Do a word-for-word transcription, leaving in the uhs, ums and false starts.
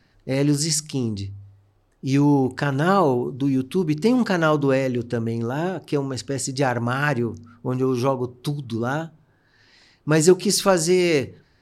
Helios Skind. E o canal do YouTube, tem um canal do Hélio também lá, que é uma espécie de armário, onde eu jogo tudo lá. Mas eu quis fazer